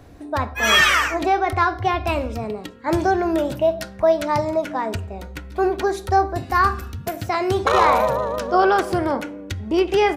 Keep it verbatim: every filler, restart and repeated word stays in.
बात करो, मुझे बताओ क्या टेंशन है, हम दोनों मिलके कोई हल निकालते हैं। तुम कुछ तो बता, परेशानी क्या है? तो लो सुनो, डी टी एस